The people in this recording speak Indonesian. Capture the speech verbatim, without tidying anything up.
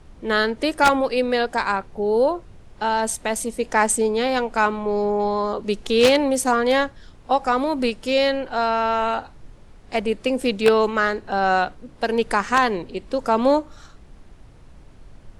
Nanti kamu email ke aku uh, spesifikasinya yang kamu bikin. Misalnya, oh kamu bikin uh, editing video man, uh, pernikahan, itu kamu